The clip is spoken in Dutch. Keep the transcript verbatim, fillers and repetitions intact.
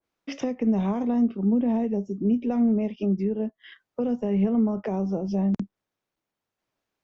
Terugtrekkende haarlijn vermoedde hij dat het niet lang meer ging duren voordat hij helemaal kaal zou zijn.